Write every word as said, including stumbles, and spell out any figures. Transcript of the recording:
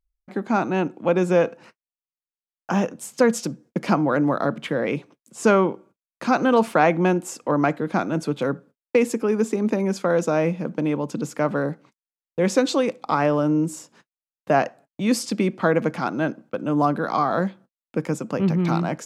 microcontinent? What is it? Uh, it starts to become more and more arbitrary. So continental fragments or microcontinents, which are basically the same thing as far as I have been able to discover, they're essentially islands that used to be part of a continent, but no longer are because of plate mm-hmm. tectonics.